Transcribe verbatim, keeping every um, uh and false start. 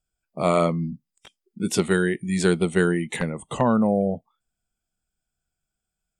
Um, it's a very, these are the very kind of carnal,